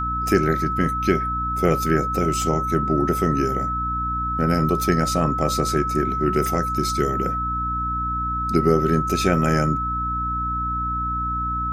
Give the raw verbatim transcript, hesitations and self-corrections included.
tillräckligt mycket för att veta hur saker borde fungera, men ändå tvingas anpassa sig till hur det faktiskt gör det. Du behöver inte känna igen